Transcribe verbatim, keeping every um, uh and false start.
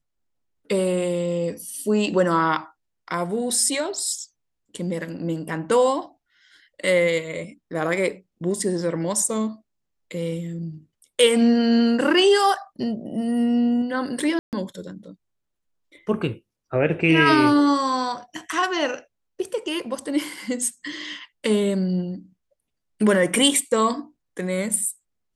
Eh, fui, bueno, a, a Bucios, que me, me encantó. Eh, la verdad que Bucios es hermoso. Eh, en Río, mm, no, en Río no me gustó tanto. ¿Por qué? A ver qué. No, a ver, viste que vos tenés, em, bueno, el Cristo tenés.